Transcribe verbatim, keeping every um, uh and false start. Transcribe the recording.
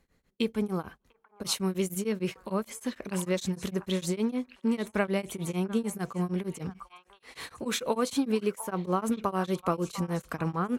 И поняла, почему везде в их офисах развешаны предупреждения «Не отправляйте деньги незнакомым людям». Уж очень велик соблазн положить полученное в карман